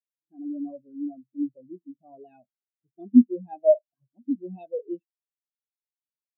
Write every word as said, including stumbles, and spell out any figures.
kind of went over, you know, the things that we can call out. Some people have a some people have a issue